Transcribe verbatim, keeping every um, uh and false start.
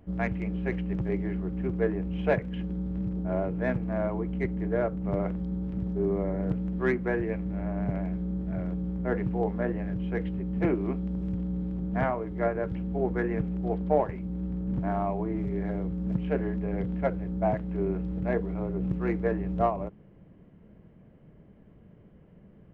nineteen sixty figures were two billion six. Uh, then uh, we kicked it up uh, to uh, three billion thirty-four million in sixty-two. Now we've got up to four billion four forty. Now we have considered uh, cutting it back to the neighborhood of three billion dollars.